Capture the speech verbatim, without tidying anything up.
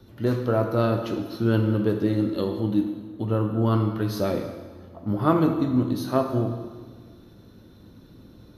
Lihat perata cukuan nabeting ehudit udar guan presai Muhammad ibnu Ishaq